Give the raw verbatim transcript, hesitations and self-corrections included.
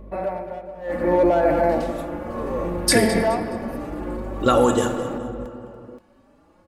Sí. La olla.